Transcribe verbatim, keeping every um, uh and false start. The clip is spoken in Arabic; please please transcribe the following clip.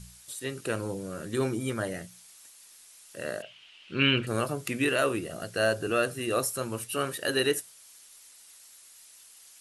المصريين كانوا ليهم قيمة يعني. آه، امم كان رقم كبير قوي يعني وقتها. دلوقتي اصلا برشلونة مش قادر يدفع